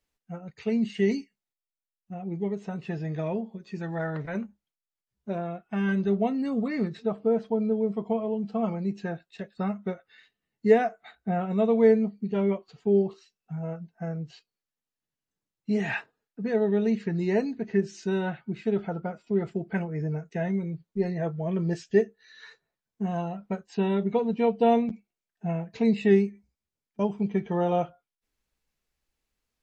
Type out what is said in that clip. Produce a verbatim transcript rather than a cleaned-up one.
uh, a clean sheet uh, with Robert Sanchez in goal, which is a rare event, uh, and a one nil win, which is our first one nil win for quite a long time. I need to check that, but yeah, uh, another win. We go up to fourth, uh, and yeah, a bit of a relief in the end because uh, we should have had about three or four penalties in that game, and we only had one and missed it. Uh, but uh, we got the job done. Uh, clean sheet, goal from Cucurella.